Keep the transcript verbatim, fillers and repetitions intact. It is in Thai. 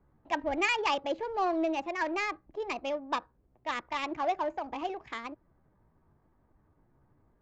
กับหัวหน้าใหญ่ไปชั่วโมงนึงเนี่ยฉันเอาหน้าที่ไหนไปแบบกราบการเขาให้เขาส่งไปให้ลูกค้า